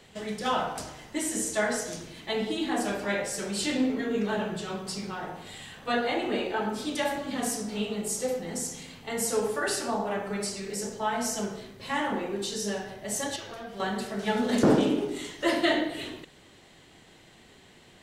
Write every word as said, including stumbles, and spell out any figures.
Every dog. This is Starsky, and he has arthritis, so we shouldn't really let him jump too high. But anyway, um, he definitely has some pain and stiffness, and so first of all what I'm going to do is apply some Panaway, which is an essential oil blend from Young Living.